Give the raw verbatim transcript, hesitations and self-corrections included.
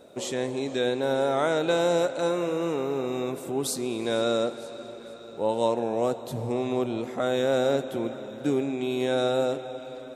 شهدنا على أنفسنا وغرتهم الحياة الدنيا